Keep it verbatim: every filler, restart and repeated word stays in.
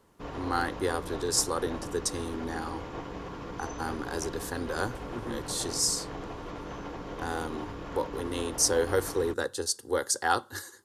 might be able to just slot into the team now um, as a defender, mm-hmm. which is um, what we need. So hopefully that just works out.